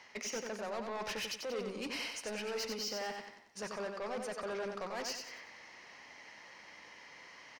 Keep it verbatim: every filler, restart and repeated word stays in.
Jak się okazało, bo przez cztery dni zdążyłyśmy się zakolegować, zakoleżankować.